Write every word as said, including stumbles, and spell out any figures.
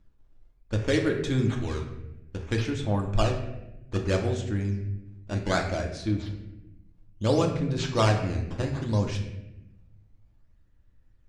The favorite tunes were The Fisher's Hornpipe, The Devil's Dream, and Black-Eyed Susan. No one can describe the intense emotion